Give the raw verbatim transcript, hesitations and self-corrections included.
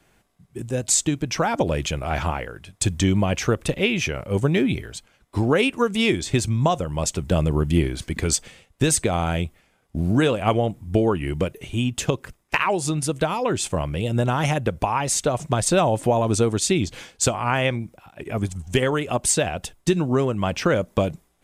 that stupid travel agent I hired to do my trip to Asia over New Year's. Great reviews. His mother must have done the reviews because this guy really, I won't bore you, but he took thousands of dollars from me, and then I had to buy stuff myself while I was overseas. So I am, I was very upset. Didn't ruin my trip, but